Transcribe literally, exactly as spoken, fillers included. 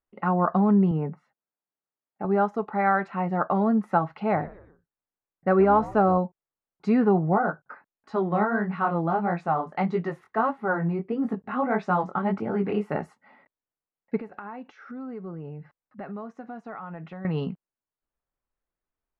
our own needs, that we also prioritize our own self-care, that we also do the work to learn how to love ourselves and to discover new things about ourselves on a daily basis. Because I truly believe that most of us are on a journey